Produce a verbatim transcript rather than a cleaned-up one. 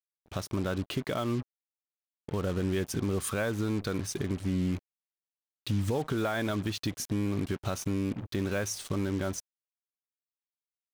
passt man da die Kick an. Oder wenn wir jetzt im Refrain sind, dann ist irgendwie die Vocal Line am wichtigsten und wir passen den Rest von dem ganzen